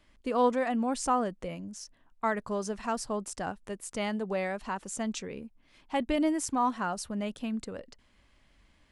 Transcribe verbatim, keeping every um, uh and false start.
The older and more solid things, articles of household stuff that stand the wear of half a century, had been in the small house when they came to it.